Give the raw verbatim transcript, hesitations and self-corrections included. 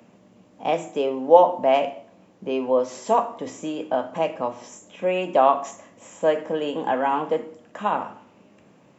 as they walked back they were shocked to see a pack of stray dogs circling around the car